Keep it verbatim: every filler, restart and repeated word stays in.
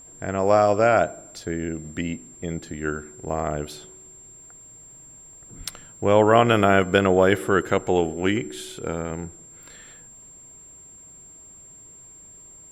and allow that to beat into your lives. Well, Ron and I have been away for a couple of weeks. Um,